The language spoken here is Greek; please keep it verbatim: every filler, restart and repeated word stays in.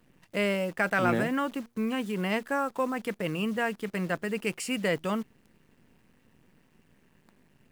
Ε, καταλαβαίνω ναι. ότι μια γυναίκα ακόμα και πενήντα και πενήντα πέντε και εξήντα ετών